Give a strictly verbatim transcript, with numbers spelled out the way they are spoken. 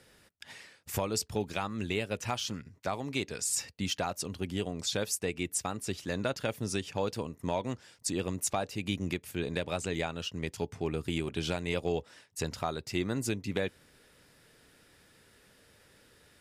Volles Programm, leere Taschen. Darum geht es. Die Staats- und Regierungschefs der G zwanzig Länder treffen sich heute und morgen zu ihrem zweitägigen Gipfel in der brasilianischen Metropole Rio de Janeiro. Zentrale Themen sind die Welt